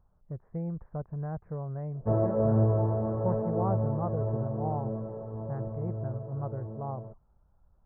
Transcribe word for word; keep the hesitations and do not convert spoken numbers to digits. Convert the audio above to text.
It seemed such a natural name to give her, for she was a mother to them all, and gave them a mother's love.